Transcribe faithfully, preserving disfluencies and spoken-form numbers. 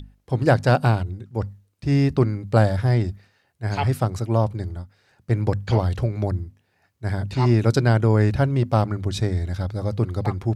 ผมอยากจะอ่านบทที่ตุลแปลให้นะฮะให้ฟังสักรอบหนึ่งเนาะเป็นบทถวายธงมนต์นะฮะที่รจนาโดยท่านมีปาล์ม เรือนโพเชนะครับแล้วก็ตุลก็เป็นผู้